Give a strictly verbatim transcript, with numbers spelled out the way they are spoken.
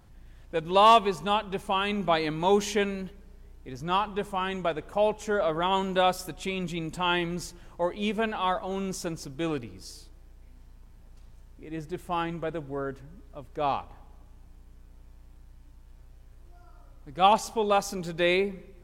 That love is not defined by emotion. It is not defined by the culture around us, the changing times, or even our own sensibilities. It is defined by the Word of God. The gospel lesson today